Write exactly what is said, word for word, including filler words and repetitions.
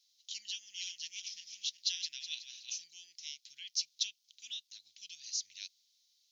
김정은 위원장이 준공식장에 나와 준공 테이프를 직접 끊었다고 보도했습니다.